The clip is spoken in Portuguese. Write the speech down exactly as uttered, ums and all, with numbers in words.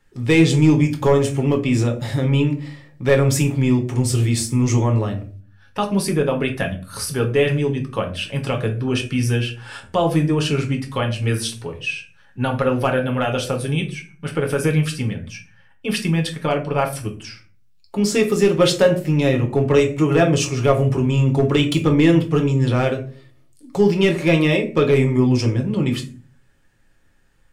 dez mil bitcoins por uma pizza. A mim deram-me cinco mil por um serviço no jogo online. Tal como o cidadão britânico que recebeu dez mil bitcoins em troca de duas pizzas, Paulo vendeu os seus bitcoins meses depois. Não para levar a namorada aos Estados Unidos, mas para fazer investimentos. Investimentos que acabaram por dar frutos. Comecei a fazer bastante dinheiro. Comprei programas que jogavam por mim, comprei equipamento para minerar. Com o dinheiro que ganhei, paguei o meu alojamento na universidade.